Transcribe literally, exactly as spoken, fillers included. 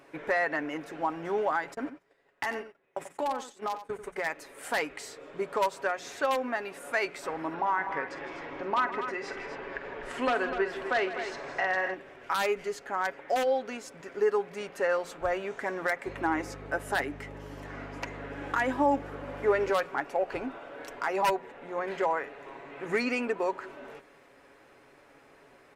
prepare them into one new item. And of course, not to forget fakes, because there are so many fakes on the market. The market is flooded with fakes, and I describe all these little details where you can recognize a fake. I hope you enjoyed my talking. I hope you enjoy reading the book.